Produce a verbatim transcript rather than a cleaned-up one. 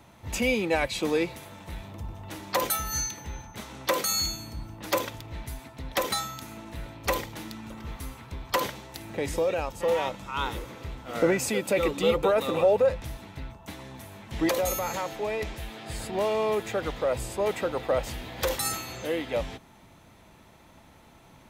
Teen, actually. Okay, slow down, slow down. Right. Let me see you take a deep breath and hold it. Breathe out about halfway. Slow trigger press, slow trigger press. There you go.